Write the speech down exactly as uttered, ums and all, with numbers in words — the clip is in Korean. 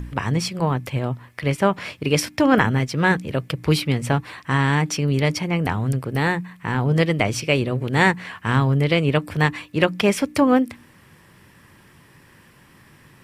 많으신 것 같아요. 그래서 이렇게 소통은 안 하지만 이렇게 보시면서 아 지금 이런 찬양 나오는구나. 아 오늘은 날씨가 이러구나. 아 오늘은 이렇구나. 이렇게 소통은